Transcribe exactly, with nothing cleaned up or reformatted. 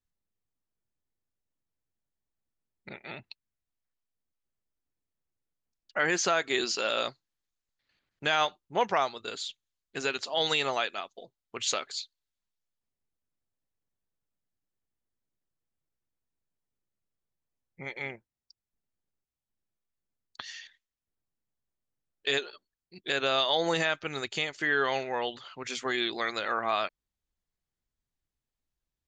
Mm-mm. Our Hisage is uh now one problem with this is that it's only in a light novel, which sucks. Mm-mm. It it uh, only happened in the Can't Fear Your Own World, which is where you learn the Urha.